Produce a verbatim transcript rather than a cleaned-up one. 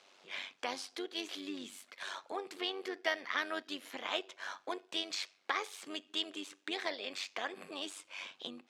dass du das liest. Und wenn du dann auch noch die Freude und den Spaß, mit dem das Bücherl entstanden ist, in